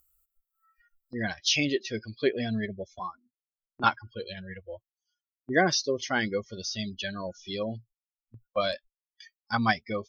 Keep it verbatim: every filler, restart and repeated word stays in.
You're going to change it to a completely unreadable font. Not completely unreadable. You're going to still try and go for the same general feel, but I might go